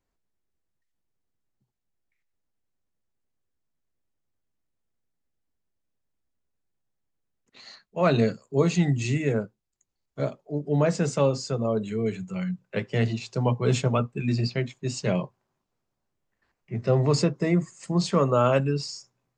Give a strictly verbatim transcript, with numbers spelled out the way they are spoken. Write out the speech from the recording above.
Olha, hoje em dia, é, o, o mais sensacional de hoje, Eduardo, é que a gente tem uma coisa chamada inteligência artificial. Então, você tem funcionários.